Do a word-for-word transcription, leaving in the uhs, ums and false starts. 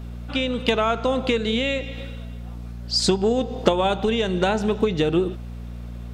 कि इन क़िराअतों के लिए सबूत तवातुरी अंदाज में कोई जरूर